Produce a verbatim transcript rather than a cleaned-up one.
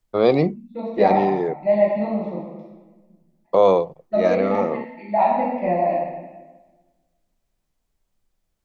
فاهماني؟ يعني اه يعني.